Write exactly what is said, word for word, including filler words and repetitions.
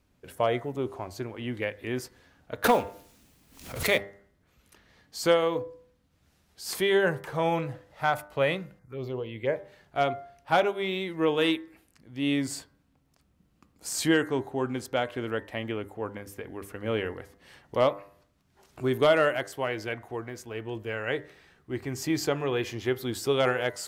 phi equal to a constant, what you get is a cone. Okay, so sphere, cone, half plane, those are what you get. Um, how do we relate these spherical coordinates back to the rectangular coordinates that we're familiar with? Well, we've got our x, y, z coordinates labeled there, right? We can see some relationships. We've still got our x,